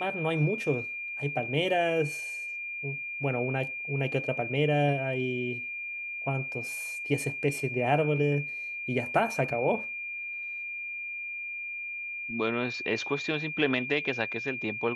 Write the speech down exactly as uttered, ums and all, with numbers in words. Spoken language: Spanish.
mar no hay mucho. Hay palmeras, u- bueno, una, una que otra palmera, hay ¿cuántos? Diez especies de árboles y ya está, se acabó. Bueno, es, es cuestión simplemente de que saques el tiempo